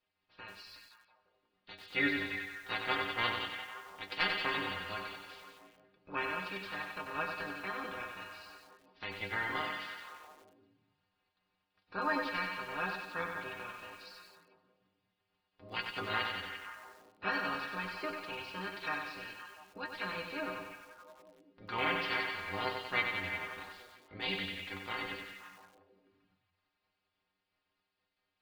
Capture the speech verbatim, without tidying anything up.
Excuse me. I can't find my luggage. Why don't you check the Royston calendar office? Thank you very much. Go and check the lost property office. What's the matter? I lost my suitcase in a taxi. What can I do? Go and check the lost property office. Maybe you can find it.